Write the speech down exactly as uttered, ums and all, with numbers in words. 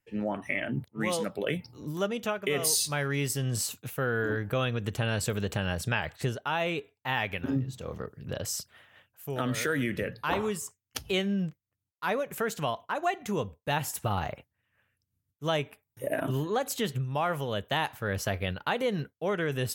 in one hand reasonably. Well, let me talk about it's, my reasons for going with the ten S over the ten S Max, because I agonized over this. For, I'm sure you did. I was in, I went, first of all, I went to a Best Buy. Like, yeah. Let's just marvel at that for a second. I didn't order this